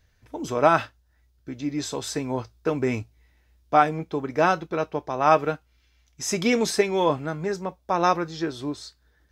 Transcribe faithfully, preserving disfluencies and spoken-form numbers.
Vamos orar? Pedir isso ao Senhor também. Pai, muito obrigado pela Tua palavra. E seguimos, Senhor, na mesma palavra de Jesus.